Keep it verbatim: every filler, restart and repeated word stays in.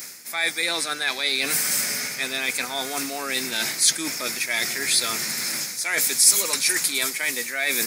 Five bales on that wagon, and then I can haul one more in the scoop of the tractor. So sorry if it's a little jerky. I'm trying to drive and